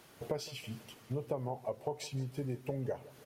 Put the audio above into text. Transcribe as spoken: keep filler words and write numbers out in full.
Pacifique, notamment à proximité des Tonga.